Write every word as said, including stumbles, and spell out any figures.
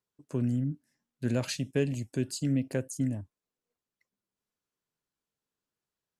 toponyme de l'archipel du Petit-Mécatina.